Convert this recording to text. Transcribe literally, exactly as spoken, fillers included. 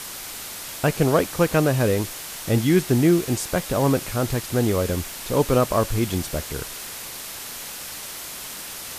I can right-click on the heading and use the new Inspect Element context menu item to open up our Page Inspector.